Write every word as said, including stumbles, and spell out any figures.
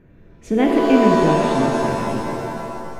So that's an introduction of that.